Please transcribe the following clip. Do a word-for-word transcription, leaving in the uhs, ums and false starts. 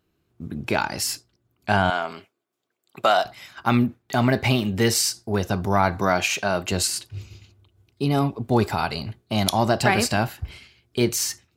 guys. Um, but I'm I'm going to paint this with a broad brush of just, you know, boycotting and all that type right. of stuff. It's